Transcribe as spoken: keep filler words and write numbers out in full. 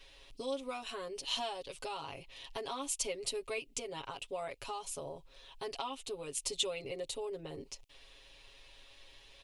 Lord Rohand heard of Guy, and asked him to a great dinner at Warwick Castle, and afterwards to join in a tournament.